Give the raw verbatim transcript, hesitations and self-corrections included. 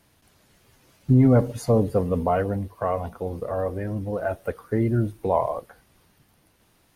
New episodes of "The Byron Chronicles" are available at the creator's blog.